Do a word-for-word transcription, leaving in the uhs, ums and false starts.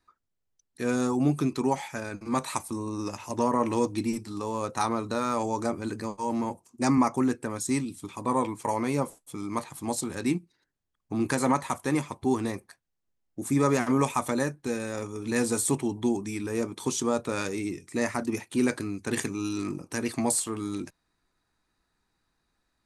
آه، وممكن تروح آه، متحف الحضارة اللي هو الجديد اللي هو اتعمل ده. هو جم- هو جمع كل التماثيل في الحضارة الفرعونية في المتحف المصري القديم، ومن كذا متحف تاني حطوه هناك. وفي بقى بيعملوا حفلات آه، اللي هي زي الصوت والضوء دي، اللي هي بتخش بقى ت- إيه، تلاقي حد بيحكي لك ان تاريخ ال- تاريخ مصر